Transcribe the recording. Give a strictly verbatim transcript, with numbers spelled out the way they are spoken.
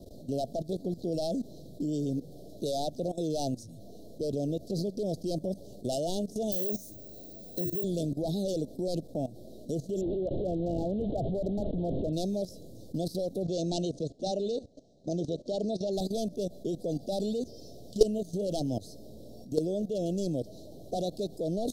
de la parte cultural y teatro y danza. Pero en estos últimos tiempos la danza es, es el lenguaje del cuerpo, es el, la única forma como tenemos nosotros de manifestarles, manifestarnos a la gente y contarles quiénes éramos, de dónde venimos, para que conozcan